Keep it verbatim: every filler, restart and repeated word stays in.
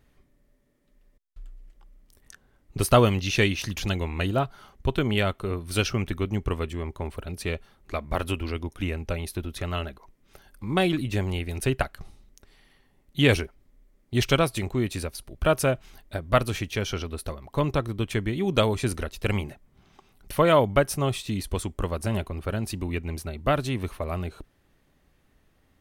Dostałem dzisiaj ślicznego maila po tym, jak w zeszłym tygodniu prowadziłem konferencję dla bardzo dużego klienta instytucjonalnego. Mail idzie mniej więcej tak. Jerzy, jeszcze raz dziękuję Ci za współpracę. Bardzo się cieszę, że dostałem kontakt do Ciebie i udało się zgrać terminy. Twoja obecność i sposób prowadzenia konferencji był jednym z najbardziej wychwalanych